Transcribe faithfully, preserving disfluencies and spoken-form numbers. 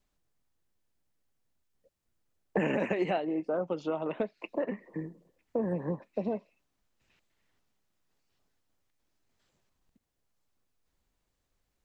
يعني مش عارف اشرح لك.